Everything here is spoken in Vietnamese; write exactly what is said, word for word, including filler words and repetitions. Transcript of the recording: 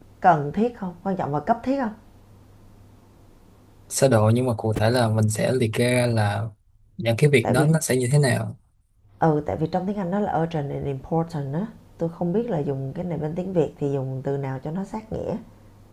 cần thiết không, quan trọng và cấp thiết không? Sơ đồ nhưng mà cụ thể là mình sẽ liệt kê ra là những cái việc Tại đó vì nó sẽ như thế nào. ừ tại vì trong tiếng Anh nó là urgent and important á, tôi không biết là dùng cái này bên tiếng Việt thì dùng từ nào cho nó sát nghĩa.